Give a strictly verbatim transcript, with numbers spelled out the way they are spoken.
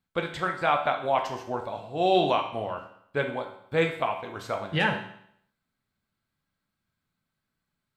But it turns out that watch was worth a whole lot more than what they thought they were selling. Yeah.